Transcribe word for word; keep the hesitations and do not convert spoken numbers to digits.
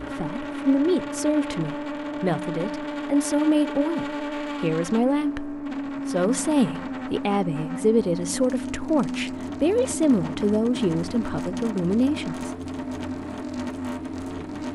Fat from the meat served to me, melted it, and so made oil. Here is my lamp." So saying, the abbé exhibited a sort of torch very similar to those used in public illuminations.